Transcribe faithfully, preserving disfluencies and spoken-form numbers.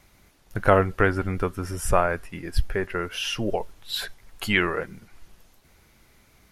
The current president of the society is Pedro Schwartz Giron.